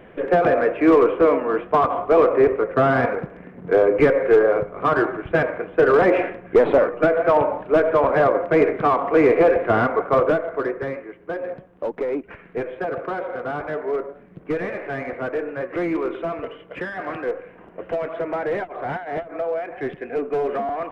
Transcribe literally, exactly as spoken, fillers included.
Tell him that you'll assume responsibility for trying to uh, get uh, one hundred percent consideration. Yes, sir. Let's don't, let's don't have a fait accompli ahead of time, because that's pretty dangerous business. Okay. It set a precedent. I never would get anything if I didn't agree with some chairman to appoint somebody else. I have no interest in who goes on